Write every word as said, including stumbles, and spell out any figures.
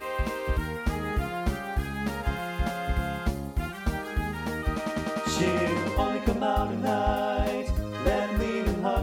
Shir on the come out tonight.